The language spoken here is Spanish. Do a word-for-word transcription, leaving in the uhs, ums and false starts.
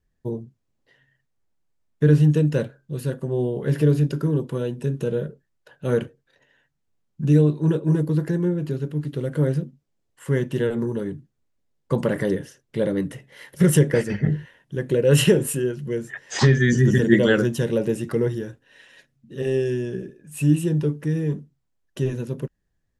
O- pero es intentar, o sea, como es que no siento que uno pueda intentar, a, a ver, digamos, una, una cosa que me metió hace poquito a la cabeza fue tirarme un avión, con paracaídas, claramente, por si acaso. La aclaración, sí, después, Sí, sí, sí, después sí, sí, terminamos claro. en charlas de psicología. Eh, sí, siento que, que esas oportunidades.